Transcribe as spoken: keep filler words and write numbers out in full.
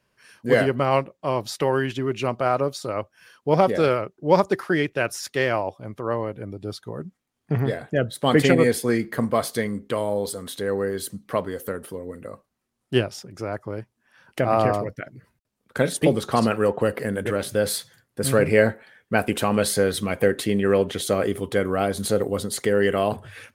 with yeah. the amount of stories you would jump out of. So we'll have yeah. to we'll have to create that scale and throw it in the Discord. Mm-hmm. Yeah, yeah. Spontaneously combusting dolls on stairways, probably a third floor window. Yes, exactly. Gotta be careful uh, with that. Can I just pull this comment real quick and address yeah. this? This mm-hmm. right here. Matthew Thomas says, my thirteen-year-old just saw Evil Dead Rise and said it wasn't scary at all.